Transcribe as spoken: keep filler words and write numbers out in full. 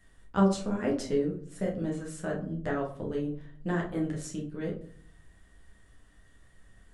"I'll try to," said Missus Sutton doubtfully, not in the secret.